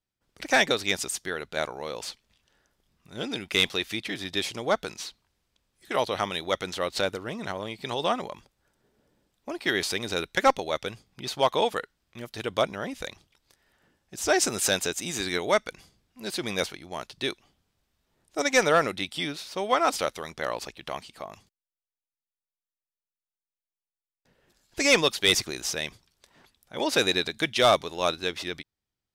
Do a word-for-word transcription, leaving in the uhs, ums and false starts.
but it kind of goes against the spirit of Battle Royals. And then the new gameplay features the addition of weapons. You can alter how many weapons are outside the ring and how long you can hold on to them. One curious thing is that to pick up a weapon, you just walk over it. You don't have to hit a button or anything. It's nice in the sense that it's easy to get a weapon, assuming that's what you want to do. Then again, there are no D Qs, so why not start throwing barrels like your Donkey Kong? The game looks basically the same. I will say they did a good job with a lot of W C W